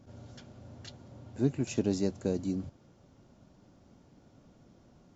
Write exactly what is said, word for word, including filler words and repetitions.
выключи розетка один